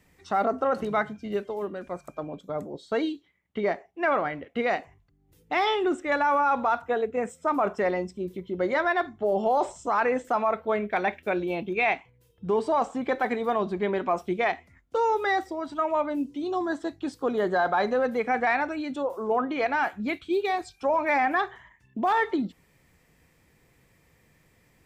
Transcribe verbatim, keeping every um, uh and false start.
शरारत थी, बाकी चीज़ें तो मेरे पास खत्म हो चुका है वो सही, ठीक है, नेवर माइंड, ठीक है। एंड उसके अलावा अब बात कर लेते हैं समर चैलेंज की, क्योंकि भैया मैंने बहुत सारे समर कॉइन कलेक्ट कर लिए हैं, ठीक है, दो सौ अस्सी के तकरीबन हो चुके हैं मेरे पास, ठीक है। तो मैं सोच रहा हूँ अब इन तीनों में से किसको लिया जाए। बाय द वे देखा जाए ना तो ये जो लॉन्डी है ना, ये ठीक है, स्ट्रॉन्ग है ना, बट